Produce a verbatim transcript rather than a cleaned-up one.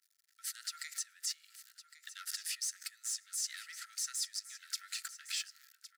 with network activity, and after a few seconds you will see every process using your network connection.